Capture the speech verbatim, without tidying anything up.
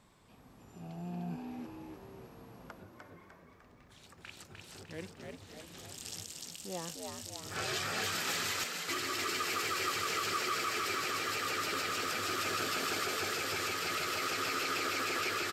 Ready? Ready? Yeah. Yeah. Yeah.